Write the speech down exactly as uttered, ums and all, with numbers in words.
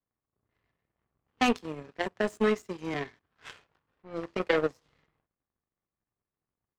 Thank you. That that's nice to hear. I think I was